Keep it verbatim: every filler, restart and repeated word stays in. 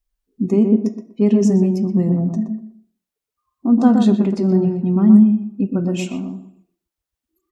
Дэвид первый заметил Вейланда. Он также обратил на них внимание и подошел.